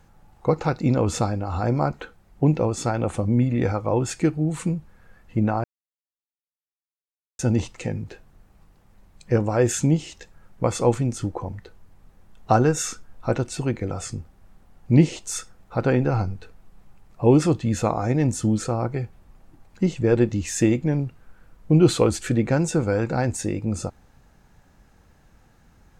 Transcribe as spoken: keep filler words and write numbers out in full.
Gott hat ihn aus seiner Heimat und aus seiner Familie herausgerufen, hinein, was er nicht kennt. Er weiß nicht, was auf ihn zukommt. Alles hat er zurückgelassen. Nichts hat er in der Hand. Außer dieser einen Zusage: Ich werde dich segnen und du sollst für die ganze Welt ein Segen sein.